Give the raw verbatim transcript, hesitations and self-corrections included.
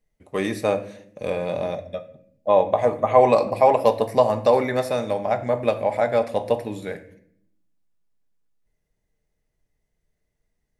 كويسه. اه آه، بح- بحاول بحاول اخطط لها. انت قول لي مثلا لو معاك مبلغ او حاجه هتخطط له ازاي؟